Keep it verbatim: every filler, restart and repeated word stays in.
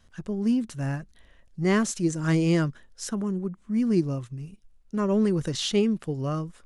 I believed that, nasty as I am, someone would really love me, not only with a shameful love,